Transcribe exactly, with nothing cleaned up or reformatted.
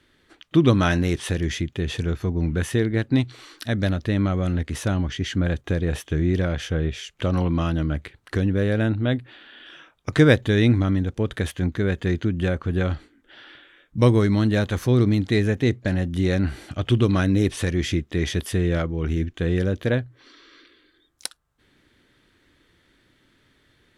Tudomány népszerűsítésről fogunk beszélgetni. Ebben a témában neki számos ismeretterjesztő írása és tanulmánya meg könyve jelent meg. A követőink, mármint a podcastünk követői tudják, hogy a Bagoly Mondját a Fórum Intézet éppen egy ilyen a tudomány népszerűsítése céljából hívta életre.